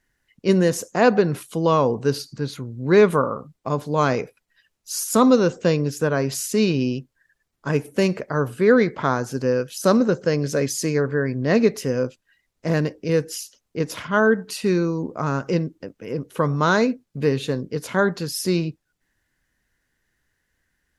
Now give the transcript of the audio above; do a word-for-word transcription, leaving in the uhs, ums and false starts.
in this ebb and flow, this, this river of life, some of the things that I see, I think are very positive. Some of the things I see are very negative, and it's it's hard to, uh, in, in from my vision, it's hard to see